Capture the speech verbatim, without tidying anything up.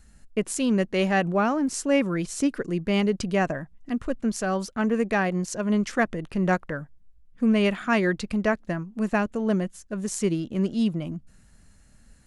It seemed that they had, while in slavery, secretly banded together and put themselves under the guidance of an intrepid conductor, whom they had hired to conduct them without the limits of the city in the evening.